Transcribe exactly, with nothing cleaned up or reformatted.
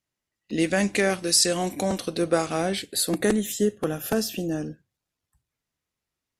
Les vainqueurs de ces rencontres de barrage sont qualifiés pour la phase finale.